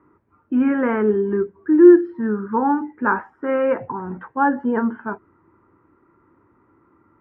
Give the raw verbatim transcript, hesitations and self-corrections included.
Il est le plus souvent placé en troisième femme.